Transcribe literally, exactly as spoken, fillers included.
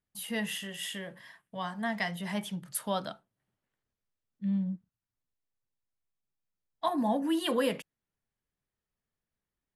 确实是，哇，那感觉还挺不错的。嗯，哦，毛不易我也知